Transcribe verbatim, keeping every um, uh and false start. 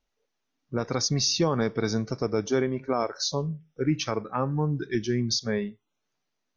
La trasmissione è presentata da Jeremy Clarkson, Richard Hammond e James May.